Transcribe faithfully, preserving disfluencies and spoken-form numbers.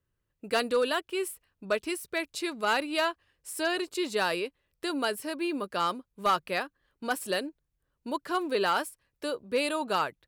Gondola کِس بٔٹھس پٮ۪ٹھ چھِ واریاہ سٲرٕ چہِ جایہِ تہٕ مذہبی مقام واقعہ، مثلاً مکھم ولاس تہٕ بھیرو گھاٹ۔